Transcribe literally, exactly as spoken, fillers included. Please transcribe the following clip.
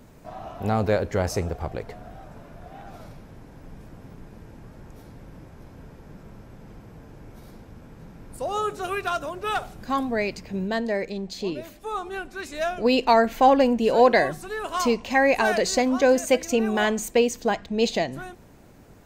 Now they're addressing the public. Comrade Commander-in-Chief, we are following the order to carry out the Shenzhou sixteen man spaceflight mission.